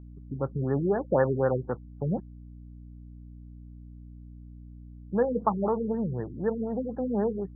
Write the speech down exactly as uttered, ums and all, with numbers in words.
उसकी बस मिलेगी, या चाय वगैरह कर सकते हैं। नहीं, ये पहाड़ों में नहीं है, ये मंडी में तो है।